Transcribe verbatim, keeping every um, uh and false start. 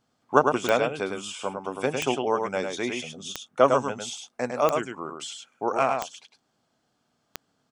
Representatives from provincial organizations, governments, and other groups were asked.